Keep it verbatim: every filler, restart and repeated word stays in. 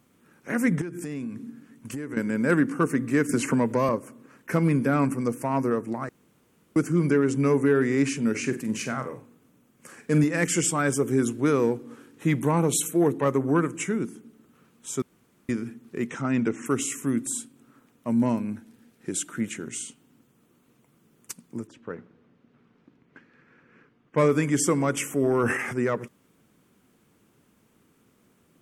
Every good thing given and every perfect gift is from above, coming down from the Father of light, with whom there is no variation or shifting shadow. In the exercise of his will, he brought us forth by the word of truth, so that we be a kind of first fruits among his creatures. Let's pray. Father, thank you so much for the opportunity